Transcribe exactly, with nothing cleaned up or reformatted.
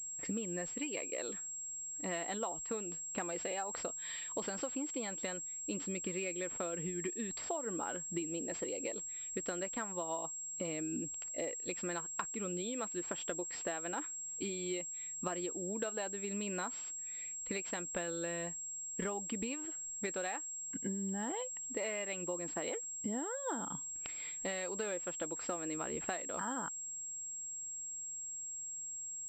minnesregel. En lathund kan man ju säga också. Och sen så finns det egentligen inte så mycket regler för hur du utformar din minnesregel. Utan det kan vara eh, liksom en akronym, alltså de första bokstäverna i varje ord av det du vill minnas. Till exempel eh, Rogbiv, vet du vad det är? Nej. Det är regnbågens färger. Ja. Eh, och det är första bokstaven i varje färg då. Ah.